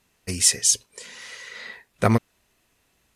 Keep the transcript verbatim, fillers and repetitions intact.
países. Damos